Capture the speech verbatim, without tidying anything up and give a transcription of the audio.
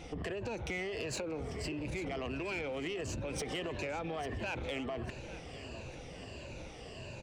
concreto es que eso significa los nueve o diez consejeros que vamos a estar en Banco.